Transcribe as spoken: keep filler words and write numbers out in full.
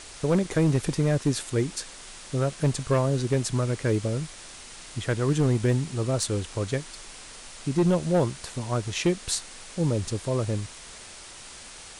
But when it came to fitting out his fleet of that enterprise against Maracaibo, which had originally been Levasseur's project, he did not want for either ships or men to follow him.